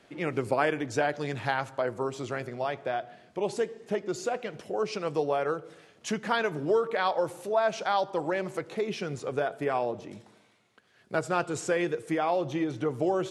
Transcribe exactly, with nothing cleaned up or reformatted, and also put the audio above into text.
you know, divide it exactly in half by verses or anything like that. But he'll take the second portion of the letter to kind of work out or flesh out the ramifications of that theology. And that's not to say that theology is divorced